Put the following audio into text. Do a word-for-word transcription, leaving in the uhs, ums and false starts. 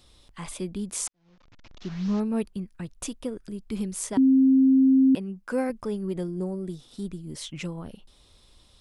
As he did so, he murmured inarticulately to himself and gurgling with a lonely, hideous joy.